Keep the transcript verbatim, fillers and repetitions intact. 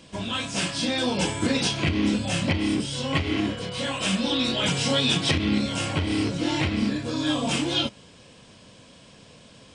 Jail on a bitch, counting money like Dre and Jimmy.